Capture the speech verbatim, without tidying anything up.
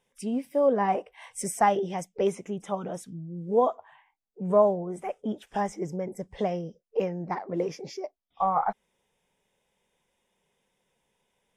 Do you feel like society has basically told us what roles that each person is meant to play in that relationship? Uh,